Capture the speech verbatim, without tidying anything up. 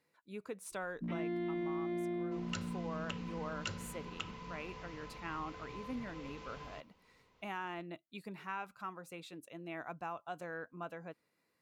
You could start like a mom's group for your city, right? Or your town, or even your neighborhood. And you can have conversations in there about other motherhood.